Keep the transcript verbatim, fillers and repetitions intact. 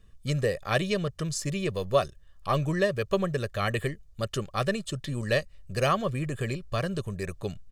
இந்த அரிய மற்றும் சிறிய வௌவால் அங்குள்ள வெப்பமண்டல காடுகள் மற்றும் அதனைச் சுற்றியுள்ள கிராம வீடுகளில் பறந்து கொண்டிருக்கும்.